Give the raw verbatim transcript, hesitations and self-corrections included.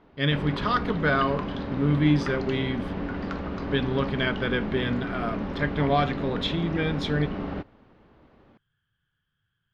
And if we talk about movies that we've been looking at that have been um, technological achievements or anything,